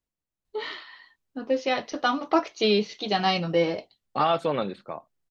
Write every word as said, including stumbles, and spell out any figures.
私はちょっとあんまパクチー好きじゃないので、ああ、そうなんですか。